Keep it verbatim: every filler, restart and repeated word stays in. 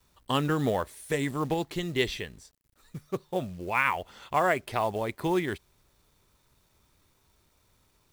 under more favorable conditions. Oh, wow. All right, cowboy, cool your